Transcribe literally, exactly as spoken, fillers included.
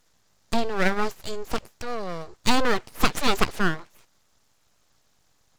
And where was in sec two? Eh no, sec three and sec four.